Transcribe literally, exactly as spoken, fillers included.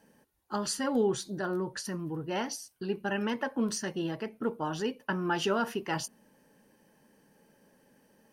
El seu ús del luxemburguès li permet aconseguir aquest propòsit amb major eficàcia.